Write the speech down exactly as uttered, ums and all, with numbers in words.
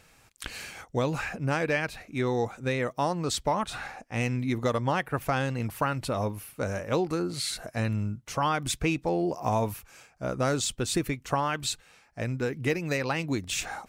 Well, now that you're there on the spot and you've got a microphone in front of uh, elders and tribes people of uh, those specific tribes and uh, getting their language